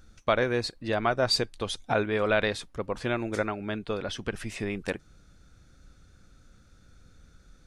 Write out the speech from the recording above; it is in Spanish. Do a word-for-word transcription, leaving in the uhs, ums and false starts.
Sus paredes, llamadas septos alveolares, proporcionan un gran aumento de la superficie de intercambio.